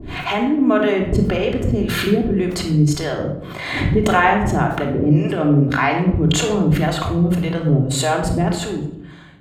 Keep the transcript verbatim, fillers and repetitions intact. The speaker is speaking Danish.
Han måtte tilbagebetale flere beløb til ministeriet. Det drejer sig blandt andet om en regning på to hundrede og halvfjerds kroner for det, der hedder Sørens værtshus,